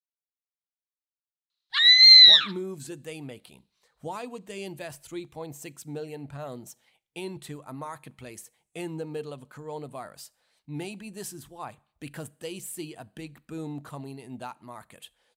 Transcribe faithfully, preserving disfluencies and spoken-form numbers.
What moves are they making? Why would they invest three point six million pounds into a marketplace in the middle of a coronavirus? Maybe this is why, because they see a big boom coming in that market.